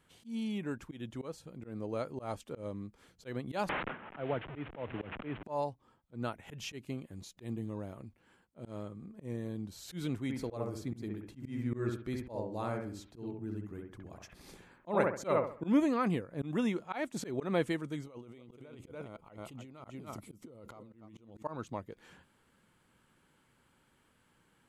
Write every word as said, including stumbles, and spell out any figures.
Peter tweeted to us during the la- last um, segment, yes, I watch baseball to watch baseball, not head shaking and standing around. Um, and Susan tweets, a lot of this seems aimed at T V viewers. Baseball live is still really great to watch. All right, so we're moving on here. And really, I have to say, one of my favorite things about living in Connecticut, uh, I kid you not, is the uh, Coventry Regional Farmers Market.